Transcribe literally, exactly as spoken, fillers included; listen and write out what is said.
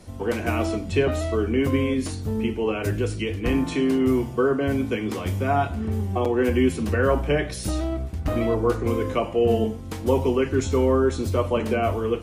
We're gonna have some tips for newbies, people that are just getting into bourbon, things like that. Uh, we're gonna do some barrel picks, and we're working with a couple local liquor stores and stuff like that. We're looking